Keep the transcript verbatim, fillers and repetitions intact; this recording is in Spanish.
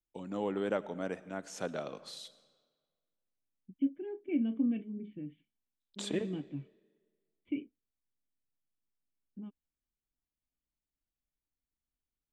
o no volver a comer snacks salados. Yo creo que no comer dulces no me ¿Sí? mata. Sí, no.